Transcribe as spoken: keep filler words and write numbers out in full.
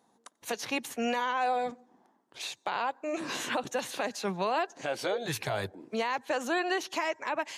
vertriebsnahe Sparten, ist auch das falsche Wort. Persönlichkeiten. Ja, Persönlichkeiten, aber